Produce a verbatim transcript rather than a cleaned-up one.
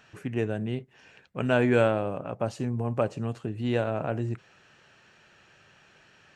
Au fil des années, on a eu à, à passer une bonne partie de notre vie à, à les